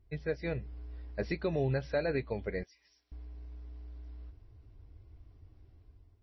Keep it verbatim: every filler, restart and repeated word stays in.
administración, así como una sala de conferencias.